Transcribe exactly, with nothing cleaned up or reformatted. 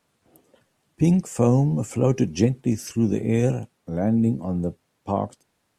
Pink foam floated gently through the air, landing on the parked